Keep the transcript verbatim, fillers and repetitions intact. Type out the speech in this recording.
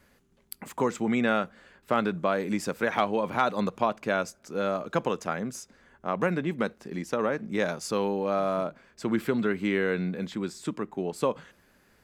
Of course, Womena, founded by Elisa Freha, who I've had on the podcast uh, a couple of times. Uh, Brendan, you've met Elisa, right? Yeah. So uh, so we filmed her here, and, and she was super cool. So